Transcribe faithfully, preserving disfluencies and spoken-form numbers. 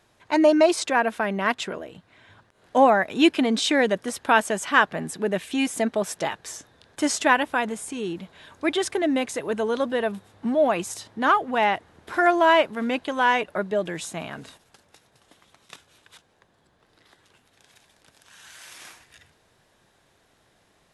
and they may stratify naturally. Or you can ensure that this process happens with a few simple steps. To stratify the seed, we're just going to mix it with a little bit of moist, not wet, perlite, vermiculite, or builder's sand.